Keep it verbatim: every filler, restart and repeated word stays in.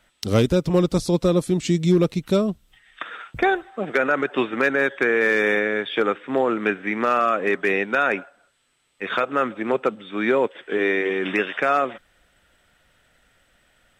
ראית אתמול את עשרות האלפים שהגיעו לכיכר? כן, הפגנה מתוזמנת אה, של השמאל, מזימה אה, בעיניי, אחד מהמזימות הבזויות, אה, לרכב